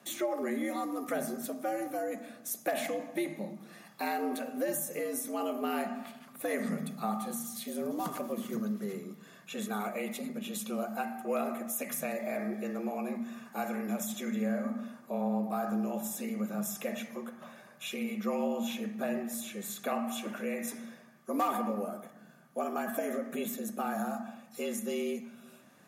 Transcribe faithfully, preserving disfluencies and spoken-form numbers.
Extraordinary. You are in the presence of very, very special people. And this is one of my favourite artists. She's a remarkable human being. She's now eighty, but she's still at work at six a.m. in the morning, either in her studio or by the North Sea with her sketchbook. She draws, she paints, she sculpts, she creates remarkable work. One of my favourite pieces by her is the